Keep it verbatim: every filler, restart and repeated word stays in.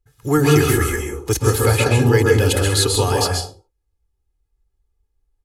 We're here for you with professional grade industrial supplies.